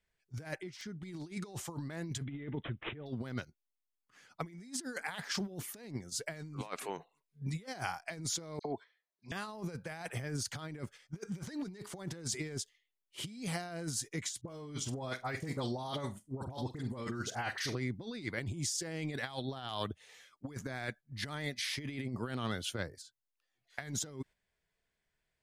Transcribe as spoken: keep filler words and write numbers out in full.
that it should be legal for men to be able to kill women. I mean, these are actual things. And lawful. Yeah. And so now that that has kind of, the, the thing with Nick Fuentes is he has exposed what I think a lot of Republican voters actually believe. And he's saying it out loud with that giant shit-eating grin on his face. And so